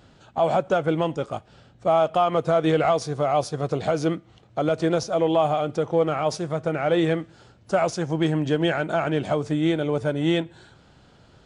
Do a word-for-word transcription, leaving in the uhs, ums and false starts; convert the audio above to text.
أو حتى في المنطقة. فقامت هذه العاصفة عاصفة الحزم التي نسأل الله أن تكون عاصفة عليهم تعصف بهم جميعا، أعني الحوثيين الوثنيين.